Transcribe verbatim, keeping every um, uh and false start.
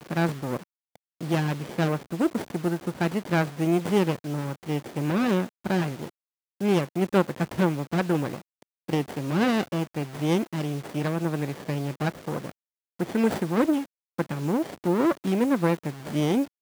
разбор. Я обещала, что выпуски будут выходить раз в две недели, но третьего мая праздник. Нет, не тот, о котором вы подумали. третьего мая – это день ориентированного на решение подхода. Почему сегодня? Потому что именно в этот день